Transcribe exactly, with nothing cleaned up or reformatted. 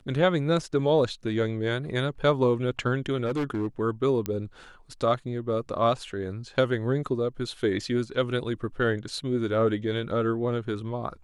And having thus demolished the young man, Anna Pavlovna turned to another group where Bilibin was talking about the Austrians. Having wrinkled up his face, he was evidently preparing to smooth it out again and utter one of his mots.